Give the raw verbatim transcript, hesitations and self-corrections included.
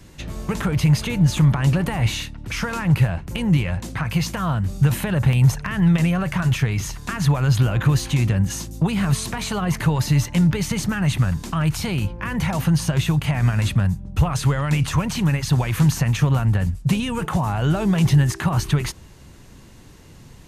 recruiting students from Bangladesh, Sri Lanka, India, Pakistan, the Philippines and many other countries, as well as local students. We have specialised courses in business management, I T and health and social care management. Plus, we're only twenty minutes away from central London. Do you require low maintenance cost to